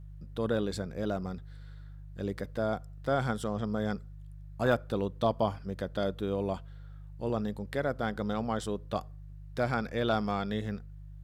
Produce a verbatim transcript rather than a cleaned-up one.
todellisen elämän. Eli tämähän se on se meidän ajattelutapa, mikä täytyy olla, olla niin kuin kerätäänkö me omaisuutta tähän elämään, niihin